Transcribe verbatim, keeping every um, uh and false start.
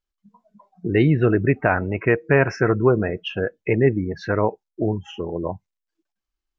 Le isole britanniche persero due match e ne vinsero un solo.